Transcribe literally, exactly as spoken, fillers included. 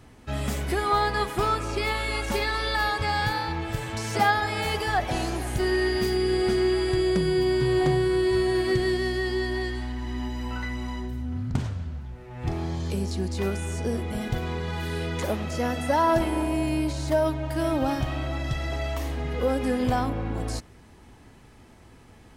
可我的肤浅已经老得像一个影子。一九九四年，庄稼早已收割完，我的老母亲。